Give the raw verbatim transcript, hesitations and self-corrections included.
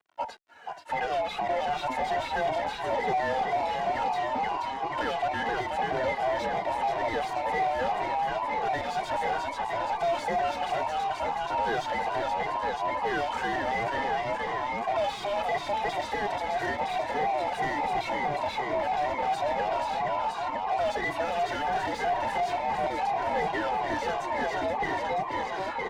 Is het, is het, is het, is het.